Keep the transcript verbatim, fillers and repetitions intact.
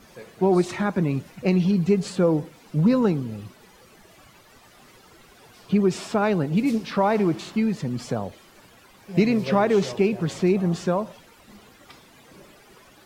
what was happening, and he did so willingly. He was silent. He didn't try to excuse himself. He didn't try to escape or save himself.